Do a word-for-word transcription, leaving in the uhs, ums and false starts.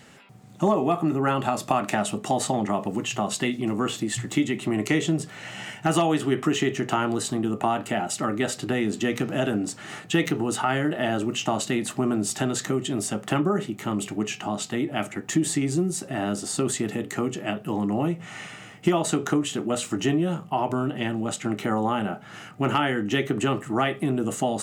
Hello, welcome to the Roundhouse Podcast with Paul Suellentrop of Wichita State University Strategic Communications. As always, we appreciate your time listening to the podcast. Our guest today is Jacob Edens. Jacob was hired as Wichita State's women's tennis coach in September. He comes to Wichita State after two seasons as associate head coach at Illinois. He also coached at West Virginia, Auburn, and Western Carolina. When hired, Jacob jumped right into the fall